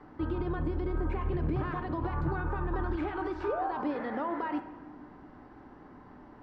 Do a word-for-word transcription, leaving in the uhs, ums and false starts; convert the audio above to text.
Getting my dividends and stacking a bit. Gotta go back to where I'm from to mentally handle this shit. Cause I've been to nobody.